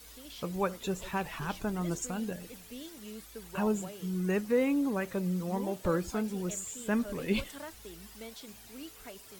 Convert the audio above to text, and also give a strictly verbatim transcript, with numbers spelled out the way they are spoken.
of what just had happened on the Sunday. I was living like a normal person who was simply